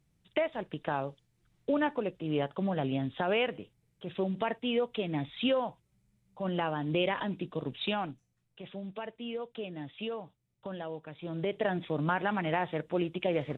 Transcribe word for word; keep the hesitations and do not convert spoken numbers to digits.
esté salpicado una colectividad como la Alianza Verde, que fue un partido que nació con la bandera anticorrupción, que fue un partido que nació con la vocación de transformar la manera de hacer política y de hacer